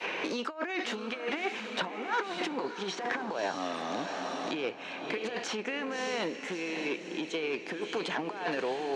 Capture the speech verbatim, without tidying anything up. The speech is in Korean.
이거를 중계를 전화로 해주기 시작한 거예요. 예. 그래서 지금은 그 이제 교육부 장관으로